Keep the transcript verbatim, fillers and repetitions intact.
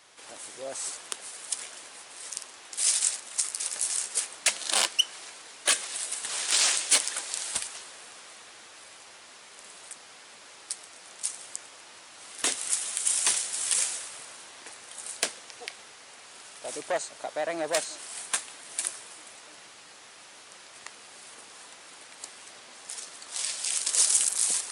Kasih gas. Tadi bos, agak pereng ya bos.